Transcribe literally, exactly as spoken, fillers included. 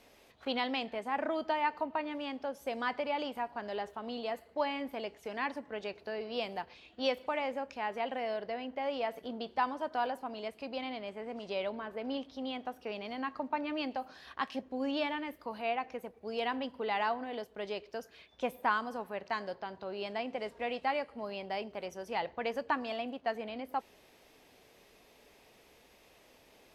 Finalmente, esa ruta de acompañamiento se materializa cuando las familias pueden seleccionar su proyecto de vivienda, y es por eso que hace alrededor de veinte días invitamos a todas las familias que vienen en ese semillero, más de mil quinientas que vienen en acompañamiento, a que pudieran escoger, a que se pudieran vincular a uno de los proyectos que estábamos ofertando, tanto vivienda de interés prioritario como vivienda de interés social. Por eso también la invitación en esta